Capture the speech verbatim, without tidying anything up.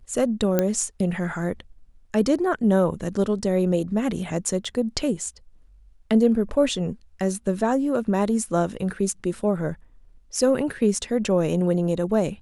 said Doris in her heart. I did not know that little dairy-maid Mattie had such good taste. And in proportion as the value of Mattie's love increased before her, so increased her joy in winning it away.